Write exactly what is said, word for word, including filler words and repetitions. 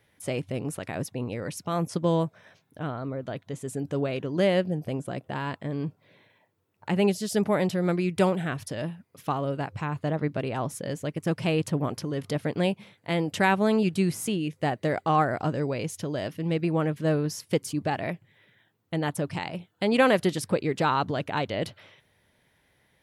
say things like I was being irresponsible, um, or like this isn't the way to live and things like that. And I think it's just important to remember you don't have to follow that path that everybody else is. Like, it's okay to want to live differently. And traveling, you do see that there are other ways to live, and maybe one of those fits you better. And that's okay. And you don't have to just quit your job like I did.